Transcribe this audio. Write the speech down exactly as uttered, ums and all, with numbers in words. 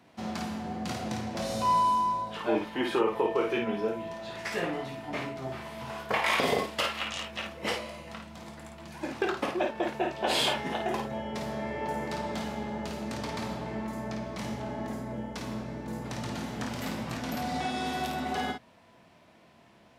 Je compte plus sur la propreté de mes amis. J'ai tellement dû prendre des gants.